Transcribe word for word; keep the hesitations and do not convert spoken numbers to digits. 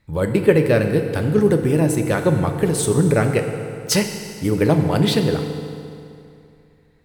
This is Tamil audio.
வட்டி கடைக்காரங்க தங்களோட பேராசைக்காக மக்களை சுரண்டுறாங்க. ச்சே, இவங்கெல்லாம் மனுஷங்களா?